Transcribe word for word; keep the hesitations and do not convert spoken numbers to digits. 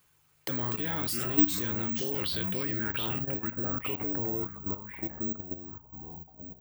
tema kehas leiti anaboolse toimega